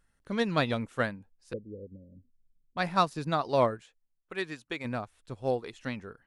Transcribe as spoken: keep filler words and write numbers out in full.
"Come in, my young friend," said the old man. "My house is not large, but it is big enough to hold a stranger."